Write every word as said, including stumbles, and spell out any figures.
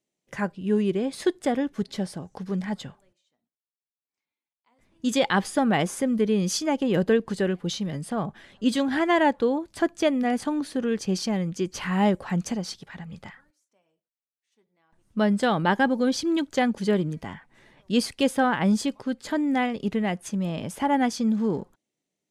각 요일에 숫자를 붙여서 구분하죠. 이제 앞서 말씀드린 신약의 여덟 구절을 보시면서 이 중 하나라도 첫째 날 성수를 제시하는지 잘 관찰하시기 바랍니다. 먼저 마가복음 십육 장 구 절입니다. 예수께서 안식 후 첫날 이른 아침에 살아나신 후